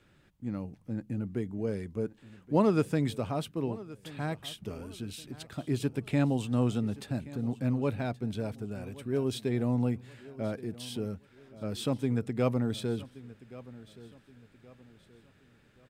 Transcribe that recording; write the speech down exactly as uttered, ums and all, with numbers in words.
you know, in, in a big way. But one of the things the hospital tax does is it's is it the camel's nose in the tent, and and what happens after that? It's real estate only. Uh, it's uh, uh, something that the governor says.